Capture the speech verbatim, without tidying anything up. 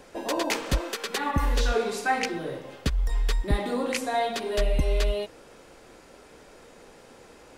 Oh, now I'm going to show you the stanky leg. Now do the stanky leg.